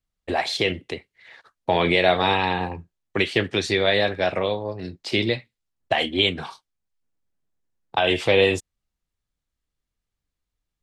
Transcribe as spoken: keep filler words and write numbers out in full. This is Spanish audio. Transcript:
de la gente. Como que era más, por ejemplo, si vais al Garrobo en Chile, está lleno. A diferencia,